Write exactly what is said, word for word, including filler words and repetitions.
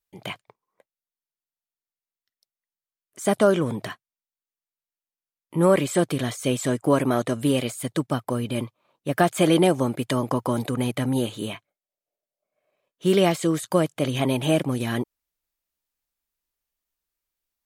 Satoi lunta. Nuori sotilas seisoi kuorma-auton vieressä tupakoiden ja katseli neuvonpitoon kokoontuneita miehiä. Hiljaisuus koetteli hänen hermojaan